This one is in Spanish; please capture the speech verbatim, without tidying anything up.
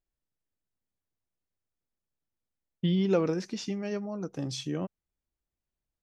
Y la verdad es que sí me ha llamado la atención.